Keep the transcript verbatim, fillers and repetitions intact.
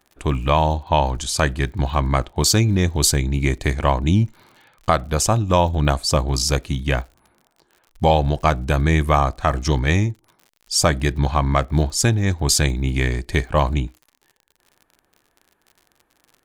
الله حاج سید محمد حسین حسینی تهرانی قدس الله نفسه الزکیه با مقدمه و ترجمه سید محمد محسن حسینی تهرانی.